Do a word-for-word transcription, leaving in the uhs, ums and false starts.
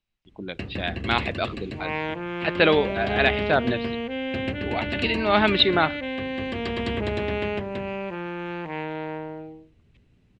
كل المشاعر، ما احب اخذ الحظ حتى لو على حساب نفسي، واعتقد انه اهم شيء ما